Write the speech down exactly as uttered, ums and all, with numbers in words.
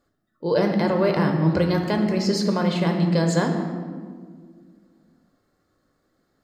U N R W A memperingatkan krisis kemanusiaan di Gaza.